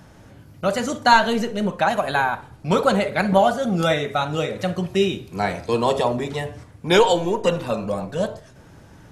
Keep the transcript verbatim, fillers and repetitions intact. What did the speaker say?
Nó sẽ giúp ta gây dựng nên một cái gọi là mối quan hệ gắn bó giữa người và người ở trong công ty. Này, tôi nói cho ông biết nhé, nếu ông muốn tinh thần đoàn kết